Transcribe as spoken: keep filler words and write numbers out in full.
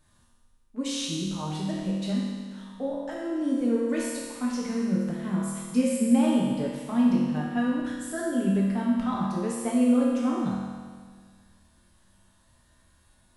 Was she part of the picture, or only the aristocratic owner of the house, dismayed at finding her home suddenly become part of a celluloid drama?